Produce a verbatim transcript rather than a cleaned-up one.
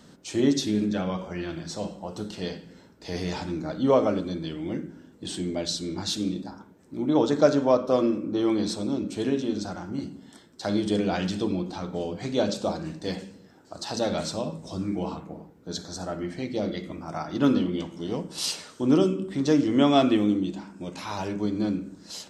죄 지은 자와 관련해서 어떻게 대해야 하는가, 이와 관련된 내용을 예수님 말씀하십니다. 우리가 어제까지 보았던 내용에서는 죄를 지은 사람이 자기 죄를 알지도 못하고 회개하지도 않을 때 찾아가서 권고하고, 그래서 그 사람이 회개하게끔 하라, 이런 내용이었고요. 오늘은 굉장히 유명한 내용입니다. 뭐 다 알고 있는